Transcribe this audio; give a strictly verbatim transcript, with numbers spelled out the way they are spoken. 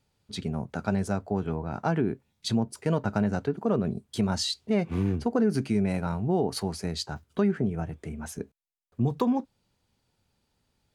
栃木の高根沢工場がある下野の高根沢というところに来まして、うん、そこで宇津救命丸を創生したというふうに言われています。もとも